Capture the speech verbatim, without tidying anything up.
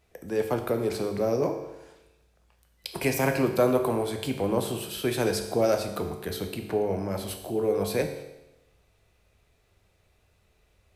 de Falcon y el Soldado, que está reclutando como su equipo, ¿no? Su Suicide Squad, así como que su equipo más oscuro, no sé.